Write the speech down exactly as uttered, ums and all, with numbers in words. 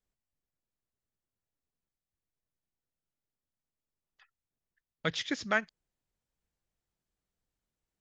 Açıkçası ben